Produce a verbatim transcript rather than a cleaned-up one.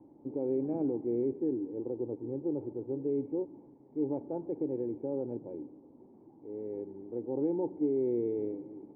Encadena lo que es el, el reconocimiento de una situación de hecho que es bastante generalizada en el país. Eh, recordemos que